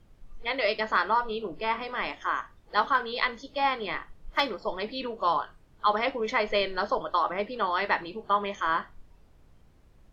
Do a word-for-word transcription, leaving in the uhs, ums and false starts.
งั้นเดี๋ยวเอกสารรอบนี้หนูแก้ให้ใหม่ค่ะแล้วคราวนี้อันที่แก้เนี่ยให้หนูส่งให้พี่ดูก่อนเอาไปให้คุณวิชัยเซ็นแล้วส่งมาต่อไปให้พี่น้อยแบบนี้ถูกต้องไหมคะ